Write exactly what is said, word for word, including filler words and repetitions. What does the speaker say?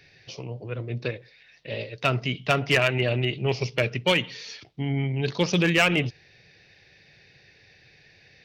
sono veramente eh, tanti, tanti anni, anni non sospetti. Poi mh, nel corso degli anni